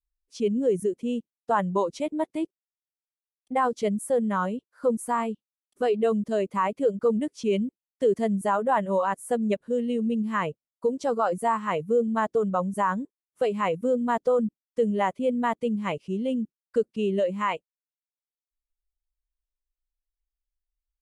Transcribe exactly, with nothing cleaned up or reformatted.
Chiến người dự thi, toàn bộ chết mất tích. Đao Chấn Sơn nói, không sai. Vậy đồng thời Thái Thượng Công Đức Chiến, Tử Thần giáo đoàn ồ ạt xâm nhập hư lưu Minh Hải, cũng cho gọi ra Hải Vương Ma Tôn bóng dáng. Vậy Hải Vương Ma Tôn, từng là thiên ma tinh hải khí linh, cực kỳ lợi hại.